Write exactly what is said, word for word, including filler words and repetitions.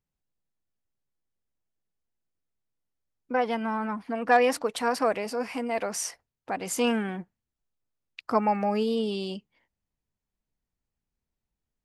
Vaya, no, no, nunca había escuchado sobre esos géneros. Parecen como muy,